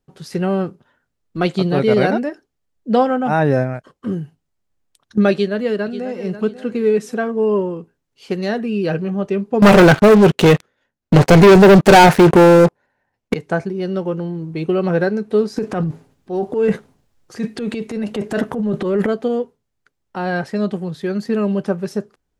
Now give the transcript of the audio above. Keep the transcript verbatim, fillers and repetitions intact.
pues, sino ¿Auto de maquinaria carrera? grande. No, no, no. Ah, ya. Maquinaria grande encuentro que debe ser algo genial y al mismo tiempo más relajado porque no estás lidiando con tráfico, estás lidiando con un vehículo más grande, entonces tampoco es, siento que tienes que estar como todo el rato haciendo tu función, sino muchas veces